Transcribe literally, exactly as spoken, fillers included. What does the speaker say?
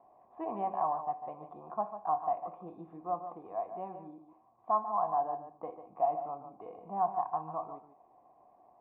So in the end I was like panicking cause I was like, okay, if we go and play right, then we somehow or another that guy's gonna be there. Then I was like, I'm not ready.